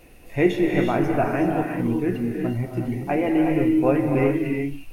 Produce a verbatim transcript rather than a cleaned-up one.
Fälschlicherweise der Eindruck vermittelt, man hätte die eierlegende Wollmilchsau